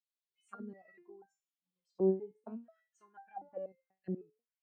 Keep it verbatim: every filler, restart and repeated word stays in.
same reguły są naprawdę